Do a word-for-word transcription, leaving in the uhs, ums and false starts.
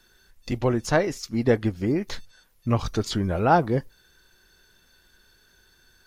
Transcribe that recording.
Die Polizei ist weder gewillt noch dazu in der Lage,